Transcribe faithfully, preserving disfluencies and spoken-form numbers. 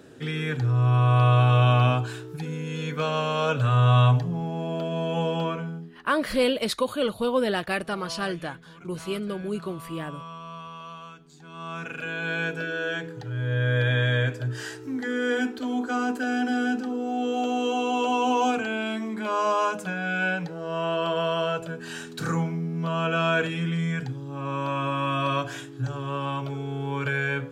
Viva el amor. Ángel escoge el juego de la carta más alta, luciendo muy confiado.